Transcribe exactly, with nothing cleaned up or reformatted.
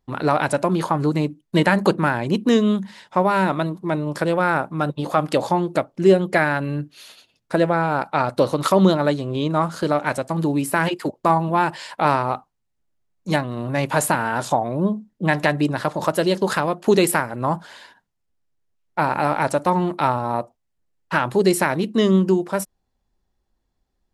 เราอาจจะต้องมีความรู้ในในด้านกฎหมายนิดนึงเพราะว่ามันมันเขาเรียกว่ามันมีความเกี่ยวข้องกับเรื่องการเขาเรียกว่าอ่าตรวจคนเข้าเมืองอะไรอย่างนี้เนาะคือเราอาจจะต้องดูวีซ่าให้ถูกต้องว่าอ่าอย่างในภาษาของงานการบินนะครับผมเขาจะเรียกลูกค้าว่าผู้โดยสารเนาะ อ่าเราอาจจะต้องอ่าถามผู้โดยสารนิดนึงดูภาษา